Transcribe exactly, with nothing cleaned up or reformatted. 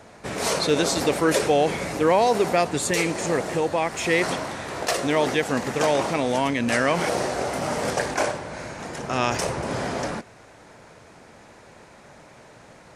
So this is the first bowl. They're all about the same sort of pillbox shape, and they're all different, but they're all kind of long and narrow. Uh,